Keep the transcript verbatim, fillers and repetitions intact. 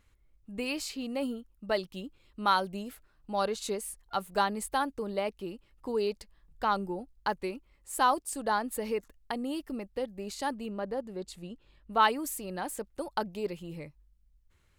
ਦੇਸ਼ ਹੀ ਨਹੀਂ ਬਲਕਿ ਮਾਲਦੀਵ, ਮਾਰੀਸ਼ਸ, ਅਫ਼ਗ਼ਾਨਿਸਤਾਨ ਤੋਂ ਲੈ ਕੇ ਕੁਵੈਤ, ਕਾਂਗੋ ਅਤੇ ਸਾਊਥ ਸੁਡਾਨ ਸਹਿਤ ਅਨੇਕ ਮਿੱਤਰ ਦੇਸ਼ਾਂ ਦੀ ਮਦਦ ਵਿੱਚ ਵੀ ਵਾਯੂ ਸੈਨਾ ਸਭ ਤੋਂ ਅੱਗੇ ਰਹੀ ਹੈ।